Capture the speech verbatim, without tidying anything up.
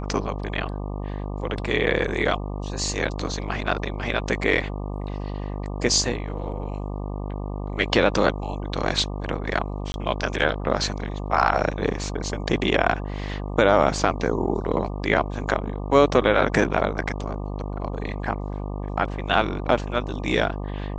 tu opinión. Porque, digamos, es cierto, si imagínate, imagínate que, qué sé yo, me quiera todo el mundo y todo eso, pero digamos, no tendría la aprobación de mis padres, se sentiría, fuera bastante duro, digamos, en cambio, puedo tolerar que la verdad que todo el mundo me odie, en cambio, al final, al final del día,